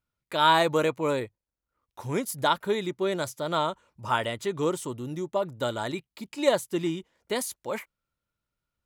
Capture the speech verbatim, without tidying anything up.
काय बरें पळय! खंयच दाखय लिपय नासतना भाड्याचें घर सोदून दिवपाक दलाली कितली आसतली तें स्पश्ट